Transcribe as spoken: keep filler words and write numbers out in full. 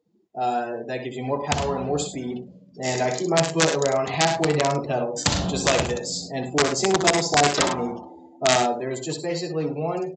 Uh, that gives you more power and more speed. And I keep my foot around halfway down the pedal, just like this. And for the single pedal slide technique, uh, there's just basically one